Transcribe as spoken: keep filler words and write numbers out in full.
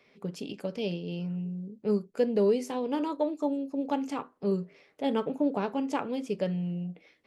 Của chị có thể, ừ, cân đối sau, nó nó cũng không không quan trọng, ừ, tức là nó cũng không quá quan trọng ấy, chỉ cần